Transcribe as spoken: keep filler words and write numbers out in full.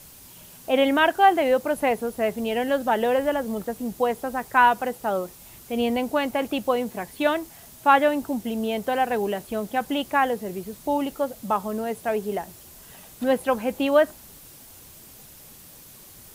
En el marco del debido proceso se definieron los valores de las multas impuestas a cada prestador, teniendo en cuenta el tipo de infracción, fallo o incumplimiento de la regulación que aplica a los servicios públicos bajo nuestra vigilancia. Nuestro objetivo es